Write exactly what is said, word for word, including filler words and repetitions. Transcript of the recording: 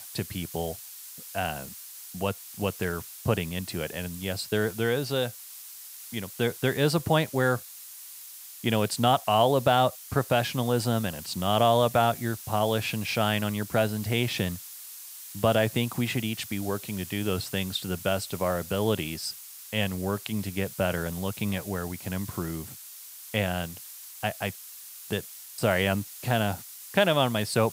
to people uh, what what they're putting into it. And yes, there there is a you know there there is a point where you know it's not all about professionalism and it's not all about your polish and shine on your presentation. But I think we should each be working to do those things to the best of our abilities and working to get better and looking at where we can improve. And I, I that sorry, I'm kind of kind of on my soap